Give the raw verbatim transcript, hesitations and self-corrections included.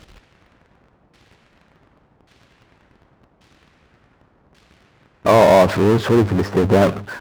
اه اه في سهولة الاستخدام.